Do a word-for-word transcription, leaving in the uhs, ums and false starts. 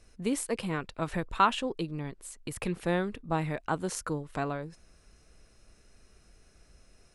This account of her partial ignorance is confirmed by her other schoolfellows.